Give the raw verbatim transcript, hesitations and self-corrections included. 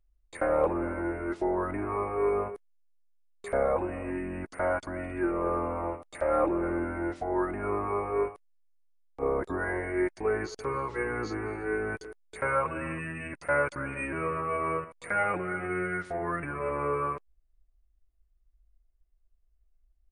California, Calipatria, California, a great place to visit. Calipatria, California.